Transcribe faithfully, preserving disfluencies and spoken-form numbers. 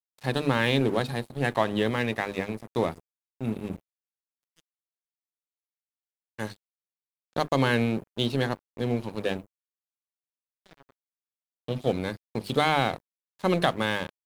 ใช้ต้นไม้หรือว่าใช้ทรัพยากรเยอะมากในการเลี้ยงสักตัว อืมอืมอ่ะก็ประมาณนี้ใช่ไหมครับ ในมุมของคุณแดนของผมนะ ผมคิดว่าถ้ามันกลับมา